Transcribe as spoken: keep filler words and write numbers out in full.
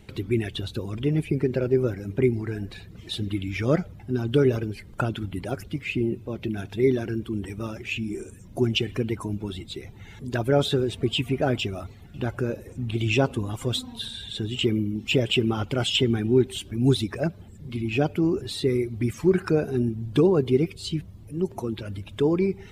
De bine această ordine, fiindcă, într-adevăr, în primul rând sunt dirijor, în al doilea rând cadru didactic și, poate în al treilea rând, undeva și cu încercări de compoziție. Dar vreau să specific altceva. Dacă dirijatul a fost, să zicem, ceea ce m-a atras cel mai mult spre muzică, dirijatul se bifurcă în două direcții, nu contradictorii,